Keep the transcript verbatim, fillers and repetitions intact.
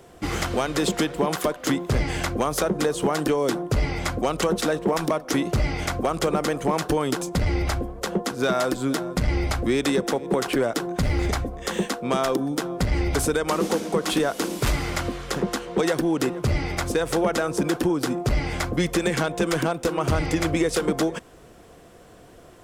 One district, one factory, one sadness, one joy, one torchlight, one battery, one tournament, one point. Zazu, really a pop portrait. Mau, this is the man who coachia. Oh, you hold it. Say forward dance in the posy. Beating a hunter, me hunter, my hunting, be a shambo.